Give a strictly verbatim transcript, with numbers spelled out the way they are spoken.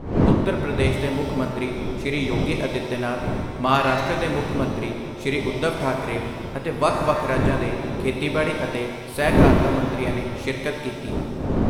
ਉੱਤਰ ਪ੍ਰਦੇਸ਼ ਦੇ ਮੁੱਖ ਮੰਤਰੀ ਸ਼੍ਰੀ ਯੋਗੀ ਆਦਿੱਤਿਆਨਾਥ, ਮਹਾਰਾਸ਼ਟਰ ਦੇ ਮੁੱਖ ਮੰਤਰੀ ਸ਼੍ਰੀ ਉਧਵ ਠਾਕਰੇ ਅਤੇ ਵੱਖ-ਵੱਖ ਰਾਜਾਂ ਦੇ ਖੇਤੀਬਾੜੀ ਅਤੇ ਸਹਿਕਾਰਤਾ ਮੰਤਰੀਆਂ ਨੇ ਸ਼ਿਰਕਤ ਕੀਤੀ।